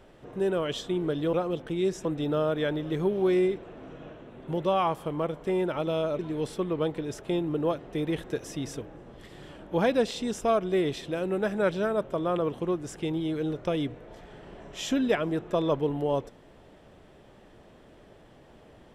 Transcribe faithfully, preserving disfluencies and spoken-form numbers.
اثنين وعشرين مليون رقم القياس دينار، يعني اللي هو مضاعفة مرتين على اللي وصل له بنك الإسكان من وقت تاريخ تأسيسه. وهذا الشيء صار ليش؟ لأنه نحن رجعنا اطلعنا بالقروض الإسكانية وقلنا طيب شو اللي عم يتطلبه المواطن؟